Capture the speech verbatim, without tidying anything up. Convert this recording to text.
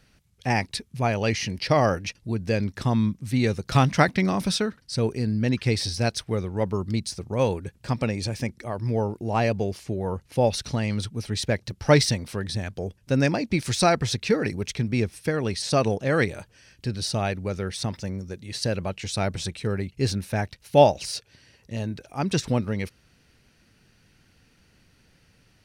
Act violation charge would then come via the contracting officer. So in many cases, that's where the rubber meets the road. Companies, I think, are more liable for false claims with respect to pricing, for example, than they might be for cybersecurity, which can be a fairly subtle area to decide whether something that you said about your cybersecurity is in fact false. And I'm just wondering if